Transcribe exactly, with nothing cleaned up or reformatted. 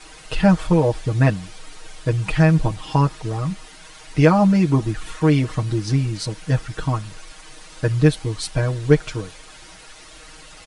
Careful of your men, and camp on hard ground. The army will be free from disease of every kind, and this will spell victory.